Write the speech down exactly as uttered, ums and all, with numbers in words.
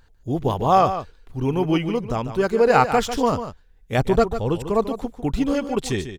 ও বাবা, পুরনো বইগুলোর দাম তো একেবারে আকাশছোঁয়া! এতটা খরচ করা তো খুব কঠিন হয়ে পড়ছে।